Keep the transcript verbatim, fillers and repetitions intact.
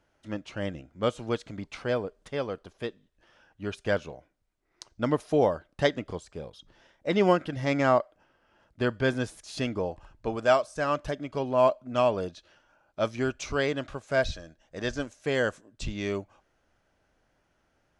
training, most of which can be tailored to fit your schedule. Number four, technical skills. Anyone can hang out their business shingle, but without sound technical law knowledge of your trade and profession, it isn't fair to you